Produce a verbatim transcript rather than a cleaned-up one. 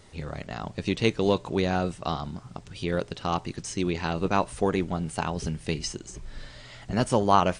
here right now. If you take a look, we have um, up here at the top, you can see we have about forty-one thousand faces. And that's a lot of